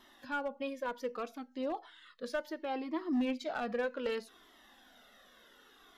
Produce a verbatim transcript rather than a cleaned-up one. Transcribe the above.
आप अपने हिसाब से कर सकते हो। तो सबसे पहले ना मिर्च, अदरक, लहसुन